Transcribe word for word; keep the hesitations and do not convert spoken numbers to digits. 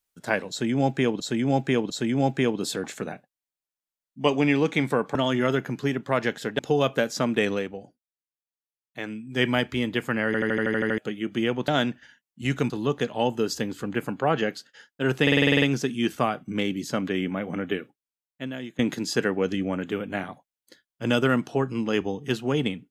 the title. So you won't be able to, so you won't be able to, so you won't be able to search for that. But when you're looking for a, and all your other completed projects are done, pull up that someday label. And they might be in different areas, but you'll be able to done. You can look at all of those things from different projects that are things that you thought maybe someday you might want to do. And now you can consider whether you want to do it now. Another important label is waiting.